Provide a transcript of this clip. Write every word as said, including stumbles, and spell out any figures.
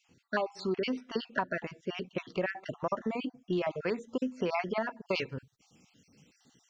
Al sureste aparece el cráter Morley y al oeste se halla Webb.